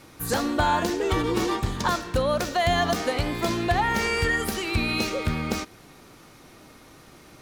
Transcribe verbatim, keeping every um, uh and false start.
Somebody new, I've thought of everything from